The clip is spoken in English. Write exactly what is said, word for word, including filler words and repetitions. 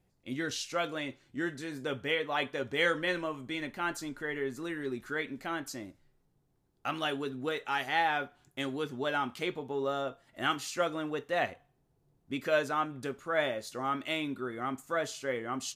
and you're struggling, you're just the bare, like the bare minimum of being a content creator is literally creating content. I'm like, with what I have and with what I'm capable of, and I'm struggling with that because I'm depressed or I'm angry or I'm frustrated or I'm